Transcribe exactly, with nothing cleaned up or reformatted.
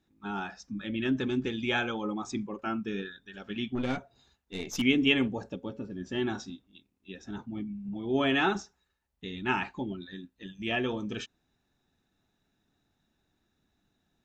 nada, es eminentemente el diálogo lo más importante de, de la película. Eh, si bien tienen puestas, puestas en escenas y, y, y escenas muy, muy buenas, eh, nada, es como el, el, el diálogo entre ellos.